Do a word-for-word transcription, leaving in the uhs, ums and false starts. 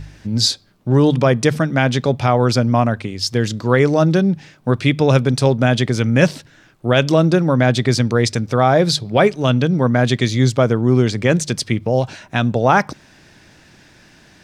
ruled by different magical powers and monarchies. There's Grey London, where people have been told magic is a myth. Red London, where magic is embraced and thrives. White London, where magic is used by the rulers against its people. And Black